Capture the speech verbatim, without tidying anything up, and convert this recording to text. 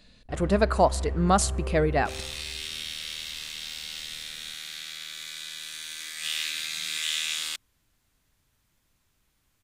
At whatever cost, it must be carried out.